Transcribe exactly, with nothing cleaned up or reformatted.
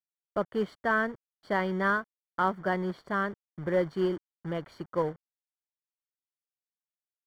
Pakistan, China, Afghanistan, Brazil, Mexico.